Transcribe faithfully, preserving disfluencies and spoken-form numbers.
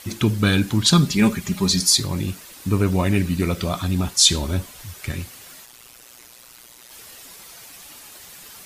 il tuo bel pulsantino che ti posizioni dove vuoi nel video la tua animazione, ok?